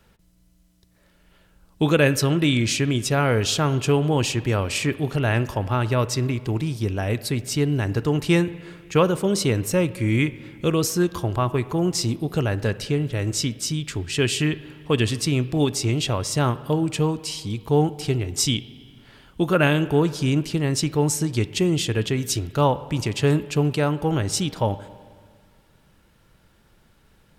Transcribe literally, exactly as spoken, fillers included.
乌克兰总理什米加尔上周末时表示，乌克兰恐怕要经历独立以来最艰难的冬天，主要的风险在于俄罗斯恐怕会攻击乌克兰的天然气基础设施，或者是进一步减少向欧洲提供天然气。乌克兰国营天然气公司也证实了这一警告，并且称中央供暖系统